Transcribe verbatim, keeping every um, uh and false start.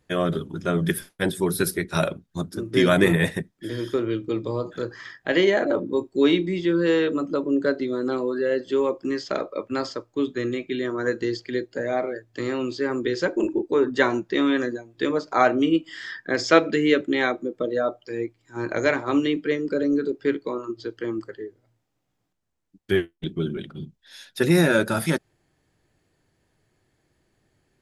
और मतलब defence forces के खा- बहुत दीवाने बिल्कुल हैं। बिल्कुल बिल्कुल बहुत। अरे यार, अब कोई भी जो है मतलब उनका दीवाना हो जाए, जो अपने साथ अपना सब कुछ देने के लिए हमारे देश के लिए तैयार रहते हैं, उनसे हम बेशक उनको कोई जानते हो या ना जानते हो, बस आर्मी अ, शब्द ही अपने आप में पर्याप्त है कि हाँ, अगर हम नहीं प्रेम करेंगे तो फिर कौन उनसे प्रेम करेगा। बिल्कुल बिल्कुल। चलिए, काफी